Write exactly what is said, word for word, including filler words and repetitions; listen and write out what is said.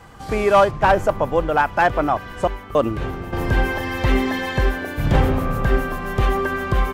ពីររយកៅសិបប្រាំដុល្លារតែប៉ុណ្ណោះសុទ្ធទុន